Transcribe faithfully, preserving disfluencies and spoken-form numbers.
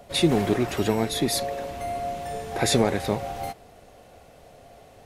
피 농도를 조정할 수 있습니다. 다시 말해서